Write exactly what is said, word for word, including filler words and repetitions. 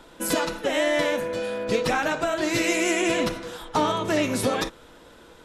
Something you gotta believe. All things work.